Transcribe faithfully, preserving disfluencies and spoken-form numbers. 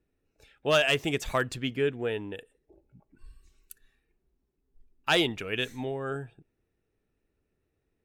Well, I think it's hard to be good when I enjoyed it more